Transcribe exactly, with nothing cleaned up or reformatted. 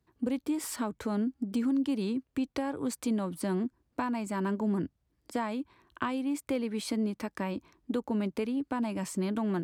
British सावथुन दिहुनगिरि पीटार उस्तिन'वजों बानायजानांगौमोन, जाय आइरिश टेलीभिजननि थाखाय डकुमेन्टारि बानायगासिनो दंमोन।